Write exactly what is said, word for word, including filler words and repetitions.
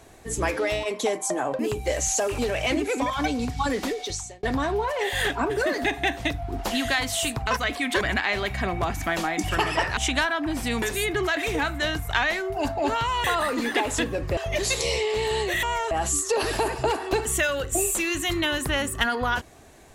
My grandkids know need this. So, you know, any fawning you want to do, just send it my way. I'm good. You guys, she, I was like, you just, and I like kind of lost my mind for a minute. She got on the Zoom. You need to let me have this. I, oh, you guys are the best. best. So Susan knows this, and a lot